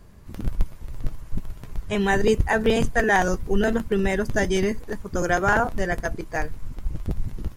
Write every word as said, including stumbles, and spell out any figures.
En Madrid habría instalado uno de los primeros talleres de fotograbado de la capital.